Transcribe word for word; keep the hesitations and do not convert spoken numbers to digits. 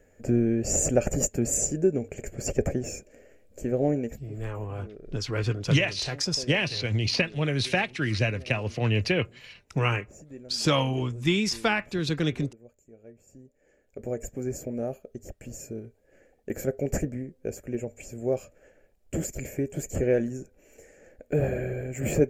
de l'artiste Sid, donc l'expo-cicatrice, qui est vraiment une expo. Now, uh, as resident of yes. Texas. Yes, and he sent one of his factories out of California too. Right. So these factors are going to continue. Qui réussit à pouvoir exposer son art et qui puisse et que cela contribue à ce que les gens puissent voir tout ce qu'il fait, tout ce qu'il réalise. Euh, je lui souhaite